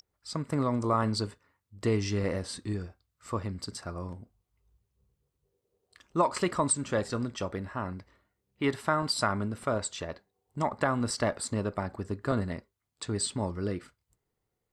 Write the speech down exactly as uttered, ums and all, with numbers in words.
something along the lines of D G S U, for him to tell all. Locksley concentrated on the job in hand. He had found Sam in the first shed, not down the steps near the bag with the gun in it, to his small relief.